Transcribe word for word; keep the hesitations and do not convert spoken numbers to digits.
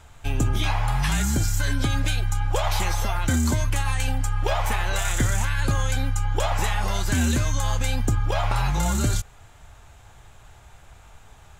还是神经病，先刷点口卡因，再来点海洛因，然后再溜个冰，把锅子。